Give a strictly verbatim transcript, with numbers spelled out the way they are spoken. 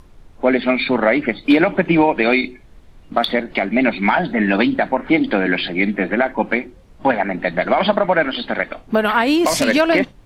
cuáles son sus raíces. Y el objetivo de hoy va a ser que al menos más del noventa por ciento de los oyentes de la COPE puedan entender. Vamos a proponernos este reto. Bueno, ahí si yo lo...